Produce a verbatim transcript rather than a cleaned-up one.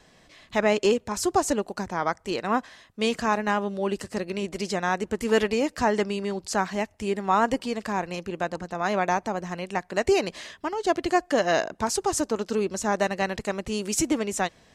හැබැයි ඒ පසුපස ලොකු කතාවක් තියෙනවා. මේ කාරණාව මූලික කරගෙන ඉදිරි ජනාධිපතිවරණයේ කල් දැමීමේ උත්සාහයක් තියෙනවාද කියන කාරණේ පිළිබඳව තමයි වඩාත් අවධානයට ලක් කරලා තියෙන්නේ. මනෝජ් අපි ටිකක් පසුපස තොරතුරු විමසා දැනගන්නට කැමති විසි දෙවෙනි